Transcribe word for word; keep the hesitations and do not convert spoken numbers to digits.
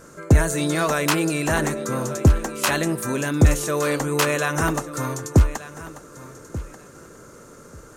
Yazi inyoka iningi lana go. Hlale ngivula amehlo everywhere la ngihamba khona.